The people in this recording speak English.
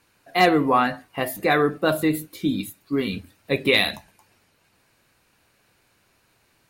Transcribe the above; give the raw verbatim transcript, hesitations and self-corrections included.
Everyone has Gary Busey's teeth drained again.